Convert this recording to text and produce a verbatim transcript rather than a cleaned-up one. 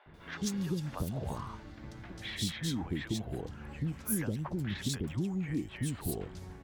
中央繁华是智慧生活与自然共生的优越居所。